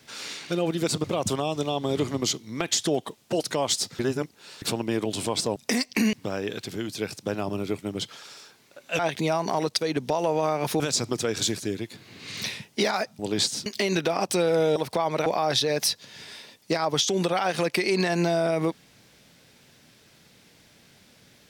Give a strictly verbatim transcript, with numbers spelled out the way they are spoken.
En over die wedstrijd praten we na. De naam en rugnummers Matchtalk Podcast. Ik van der Meer, onze vastal bij R T V Utrecht, bij naam en rugnummers. Eigenlijk niet aan. Alle twee de ballen waren voor... Wedstrijd met twee gezichten, Erik. Ja, inderdaad. Uh, we kwamen er A Z. Ja, we stonden er eigenlijk in en uh, we...